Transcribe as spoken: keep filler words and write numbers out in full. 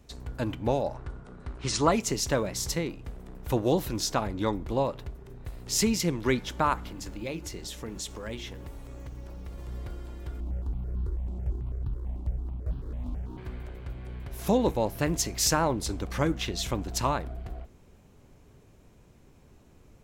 and more. His latest O S T, for Wolfenstein Youngblood, sees him reach back into the eighties for inspiration. Full of authentic sounds and approaches from the time,